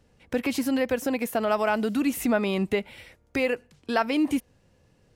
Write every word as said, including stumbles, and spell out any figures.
perché ci sono delle persone che stanno lavorando durissimamente per la venti